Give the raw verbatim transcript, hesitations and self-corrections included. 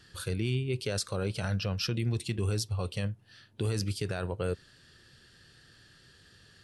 خیلی یکی از کارهایی که انجام شد این بود که دو حزب حاکم، دو حزبی که در واقع